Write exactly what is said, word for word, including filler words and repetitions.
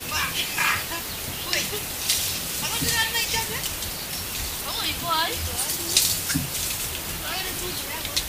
Vamos igual. Agora tudo, né?